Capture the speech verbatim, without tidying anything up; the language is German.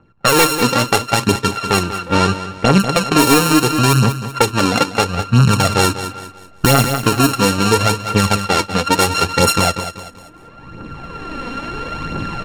Alles ist einfach eigentlich nicht toll. Ähm, dann kannst du irgendwie das Leben noch nicht voll leicht verraten, aber halt, ja, versuch mal, wenn du halt den Handwerk noch oder so